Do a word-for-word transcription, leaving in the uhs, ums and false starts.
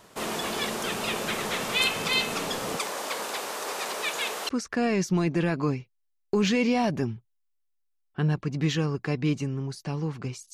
Спускаюсь, мой дорогой. Уже рядом. Она подбежала к обеденному столу в гостиной.